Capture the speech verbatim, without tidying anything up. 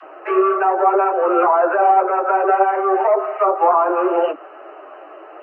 ظلموا العذاب فلا يخفف عنهم